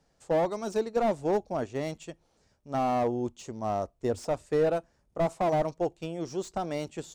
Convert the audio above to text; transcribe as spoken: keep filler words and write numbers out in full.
folga, mas ele gravou com a gente na última terça-feira para falar um pouquinho justamente